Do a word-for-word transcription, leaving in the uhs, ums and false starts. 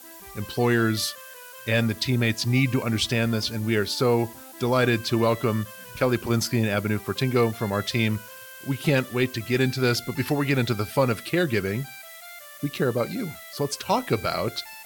employers and the teammates need to understand this. And we are so delighted to welcome Kelly Polinsky and Abhinu Fortingo from our team. We can't wait to get into this. But before we get into the fun of caregiving, we care about you. So let's talk about